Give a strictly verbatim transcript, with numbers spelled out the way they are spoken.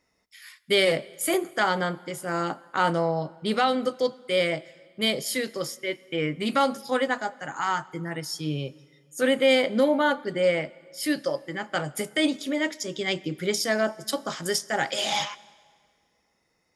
で、センターなんてさ、あの、リバウンド取って、ね、シュートしてって、リバウンド取れなかったら、あーってなるし、それでノーマークでシュートってなったら絶対に決めなくちゃいけないっていうプレッシャーがあって、ちょっと外したら、えー